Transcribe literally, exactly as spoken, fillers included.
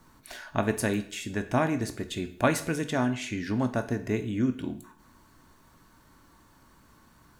Aveți aici detalii despre cei paisprezece ani și jumătate de YouTube.